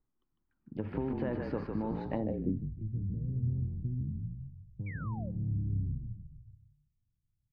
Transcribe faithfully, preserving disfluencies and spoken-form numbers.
The full text of most N F Ts is available free for online use.